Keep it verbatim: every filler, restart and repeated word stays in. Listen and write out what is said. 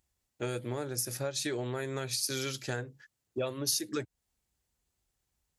Evet, maalesef her şeyi onlinelaştırırken yanlışlıkla